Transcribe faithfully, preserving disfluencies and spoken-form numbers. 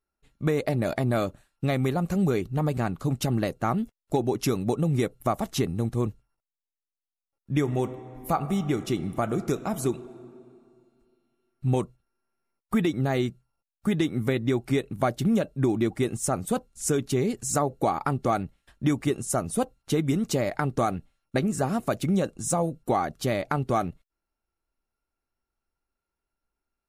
B N N ngày mười lăm tháng mười năm hai nghìn không trăm lẻ tám của Bộ trưởng Bộ Nông nghiệp và Phát triển Nông thôn. Điều một. Phạm vi điều chỉnh và đối tượng áp dụng. một. Quy định này quy định về điều kiện và chứng nhận đủ điều kiện sản xuất, sơ chế rau quả an toàn, điều kiện sản xuất, chế biến chè an toàn, đánh giá và chứng nhận rau quả chè an toàn,